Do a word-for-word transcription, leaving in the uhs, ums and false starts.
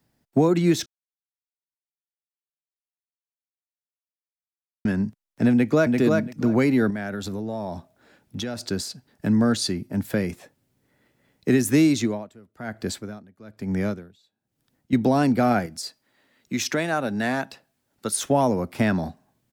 Woe to you, and have neglected neglect the weightier matters of the law, justice and mercy and faith. It is these you ought to have practiced without neglecting the others. You blind guides, you strain out a gnat, but swallow a camel.